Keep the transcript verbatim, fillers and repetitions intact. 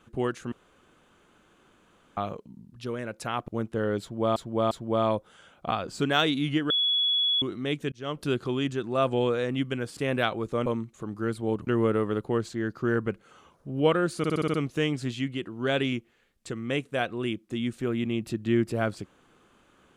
reports from uh, Joanna Top went there as well. As well, as well. Uh, so now you, you get ready to make the jump to the collegiate level, and you've been a standout with them from Griswold Underwood over the course of your career. But what are some, some things as you get ready to make that leap that you feel you need to do to have success?